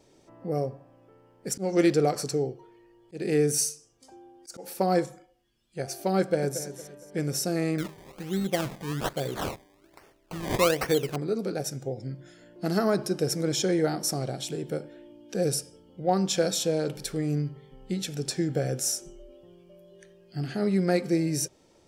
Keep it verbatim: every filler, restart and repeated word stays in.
well, it's not really deluxe at all. It is, it's got five, yes, five beds in the same three by three space. twelve here become a little bit less important. And how I did this, I'm going to show you outside actually, but there's one chest shared between each of the two beds. And how you make these